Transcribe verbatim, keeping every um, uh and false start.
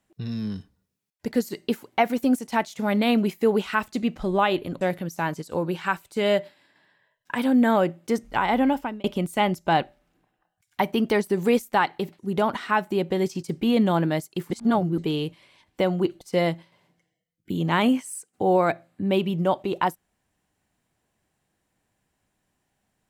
Mm. Because if everything's attached to our name, we feel we have to be polite in circumstances, or we have to, I don't know, just, I don't know if I'm making sense, but I think there's the risk that if we don't have the ability to be anonymous, if we know we'll be, then we have to be nice, or maybe not be as